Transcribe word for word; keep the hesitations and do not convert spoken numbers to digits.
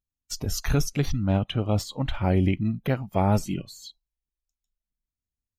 des christlichen Märtyrers und Heiligen Gervasius.